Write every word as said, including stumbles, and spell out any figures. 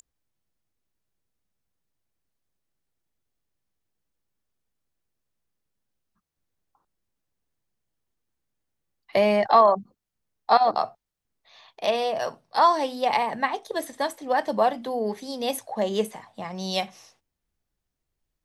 اه اه اه اه آه، هي آه، معاكي، بس في نفس الوقت برضو في ناس كويسة يعني.